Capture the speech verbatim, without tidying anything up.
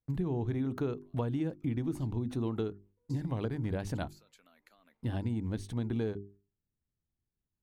എന്റെ ഓഹരികൾക്ക് വലിയ ഇടിവ് സംഭവിച്ചതുകൊണ്ട് ഞാൻ വളരെ നിരാശനാ. ഞാൻ ഈ ഇൻവെസ്റ്റ്മെന്റില്